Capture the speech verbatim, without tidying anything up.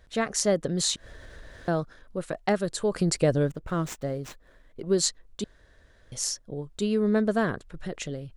Jacques said that Monsieur and Michel were forever talking together of the past days. It was, "Do you this?" or "Do you remember that?" perpetually.